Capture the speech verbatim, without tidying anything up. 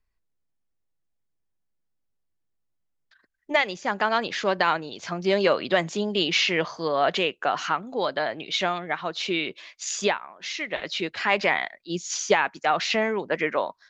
那你像刚刚你说到，你曾经有一段经历是和这个韩国的女生，然后去想试着去开展一下比较深入的这种